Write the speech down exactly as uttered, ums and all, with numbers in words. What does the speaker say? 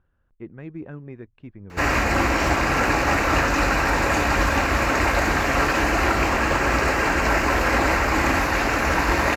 It may be only the keeping of it.